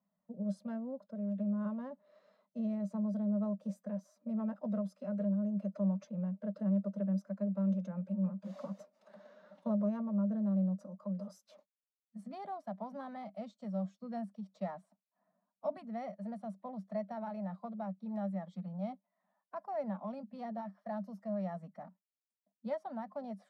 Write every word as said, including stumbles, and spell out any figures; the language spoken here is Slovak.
úsmevu, ktorý vždy máme, je samozrejme veľký stres. My máme obrovský adrenalín, keď tlmočíme, preto ja nepotrebujem skakať bungee jumping napríklad. Lebo ja mám adrenalínu celkom dosť. S Vierou sa poznáme ešte zo študentských čias. Obidve sme sa spolu stretávali na chodbách gymnázia v Žiline, ako aj na olympiádach francúzskeho jazyka. Ja som nakoniec v